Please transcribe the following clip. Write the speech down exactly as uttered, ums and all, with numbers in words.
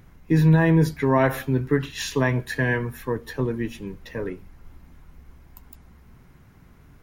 His name is derived from the British slang term for television, telly.